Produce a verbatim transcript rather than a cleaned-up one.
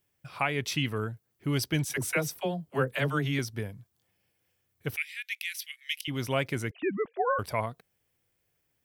high achiever who has been successful wherever he has been. If I had to guess what Mickey was like as a kid before our talk,